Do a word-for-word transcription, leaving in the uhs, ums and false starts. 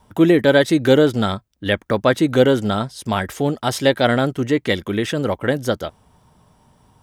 कॅल्कुलेटराची गरज ना, लॅपटॉपाची गरज ना स्मार्टफोन आसल्या कारणान तुजें कॅल्कुलेशन रोखडेंच जाता.